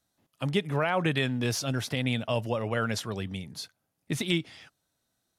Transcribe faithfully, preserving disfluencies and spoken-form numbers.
I'm getting grounded in this understanding of what awareness really means. It's